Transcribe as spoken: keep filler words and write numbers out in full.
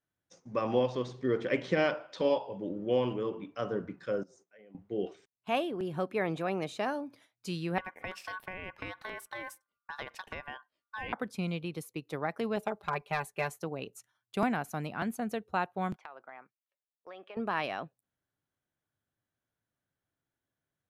but I'm also spiritual. I can't talk about one without the other because I am both. Hey, we hope you're enjoying the show. Do you have a question for your panelist list? Opportunity to speak directly with our podcast guest awaits. Join us on the uncensored platform Telegram. Link in bio.